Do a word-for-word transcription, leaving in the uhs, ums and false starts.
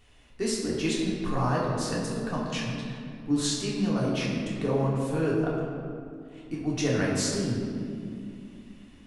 This legitimate pride and sense of accomplishment will stimulate you to go on further. It will generate steam.